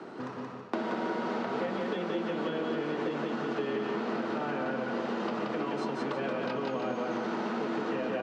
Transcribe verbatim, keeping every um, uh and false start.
Anything they can lift, anything they can do. Uh, you can also see that in the light. Look at that.